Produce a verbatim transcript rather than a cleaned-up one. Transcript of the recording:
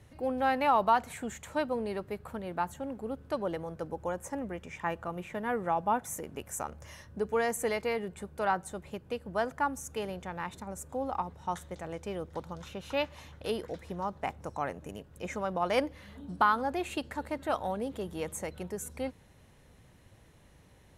উন্নয়নে অবাধ, সুষ্ঠু এবং নিরপেক্ষ নির্বাচন গুরুত্ব বলে মন্তব্য করেছেন British high commissioner Robert C Dickson. দুপুরে সিলেটের যুক্তরাজ্য ভিত্তিক welcome scale international school of হসপিটালিটির উদ্বোধন শেষে এই অভিমত ব্যক্ত করেন তিনি। এ সময় বলেন, বাংলাদেশ শিক্ষাক্ষেত্রে অনেক এগিয়েছে, কিন্তু স্কিল